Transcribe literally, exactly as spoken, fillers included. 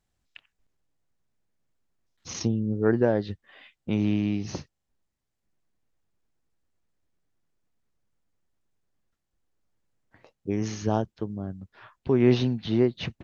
Sim, verdade. E exato, mano. Pô, e hoje em dia, tipo,